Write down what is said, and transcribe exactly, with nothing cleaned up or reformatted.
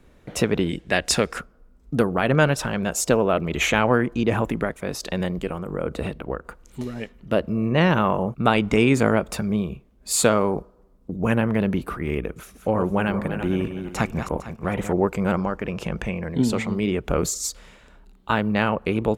activity that took the right amount of time that still allowed me to shower, eat a healthy breakfast, and then get on the road to head to work. Right. But now my days are up to me. So when I'm going to be creative or when I'm going to be technical, right? If we're working on a marketing campaign or new mm-hmm. social media posts, I'm now able